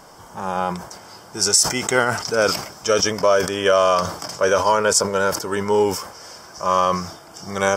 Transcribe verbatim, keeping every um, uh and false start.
Um, there's a speaker that, judging by the uh, by the harness, I'm gonna have to remove. Um, I'm gonna